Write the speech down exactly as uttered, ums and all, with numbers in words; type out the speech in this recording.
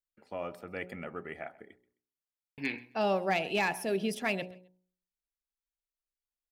Claude, so they can never be happy. Mm-hmm. Oh, right. Yeah. So he's trying to